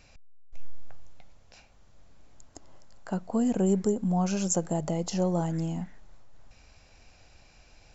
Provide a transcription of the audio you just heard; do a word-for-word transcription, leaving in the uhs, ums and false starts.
какой рыбы можешь загадать желание